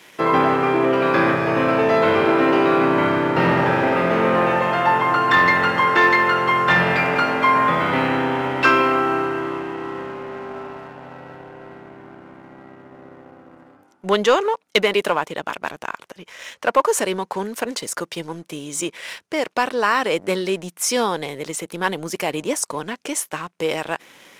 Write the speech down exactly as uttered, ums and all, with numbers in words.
Buongiorno e ben ritrovati da Barbara Tartari. Tra poco saremo con Francesco Piemontesi per parlare dell'edizione delle settimane musicali di Ascona che sta per